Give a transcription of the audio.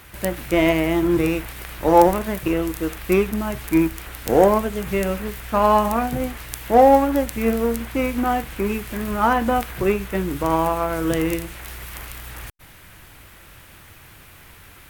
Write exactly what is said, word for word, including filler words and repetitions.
The dandy, over the hill to feed my sheep, over the hill to Charlie, over the hill to feed my sheep and rye buckwheat and barley.